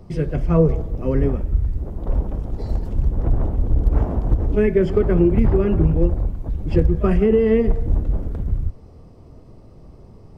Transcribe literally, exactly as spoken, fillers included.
Isa tafauti aolewa. Mwaga skota hungrizi wandumbo. Isha tupahere